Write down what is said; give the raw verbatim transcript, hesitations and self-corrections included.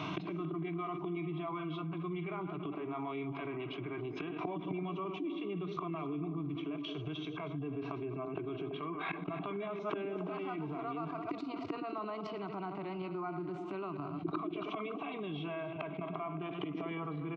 dwudziestego drugiego roku nie widziałem żadnego migranta tutaj na moim terenie przy granicy. Płot, mimo że oczywiście niedoskonały, mógłby być lepszy, wyższy, każdy by sobie z nas tego życzył. Natomiast strefa buforowa faktycznie w tym momencie na pana terenie byłaby bezcelowa. Chociaż pamiętajmy, że tak naprawdę w tej całej rozgrywce